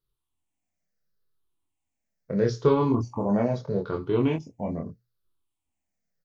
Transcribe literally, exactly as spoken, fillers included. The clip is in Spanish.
¿En esto nos coronamos como campeones o no?